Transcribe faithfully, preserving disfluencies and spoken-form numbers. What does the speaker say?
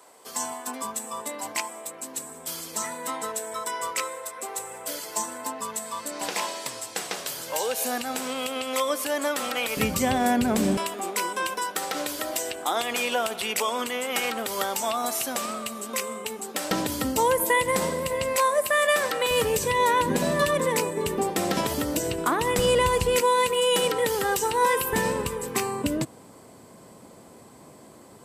ओ सनम ओ सनम मेरी जानम आनिलो जीवने नुआ मौसम ओ सनम ओ सनम मेरी जानम आनिलो जीवने नुआ मौसम।